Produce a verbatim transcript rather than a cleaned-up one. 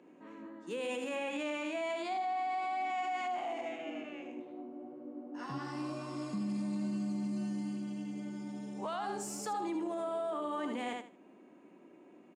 Yeah, yeah, yeah, yeah, yeah. I want some more.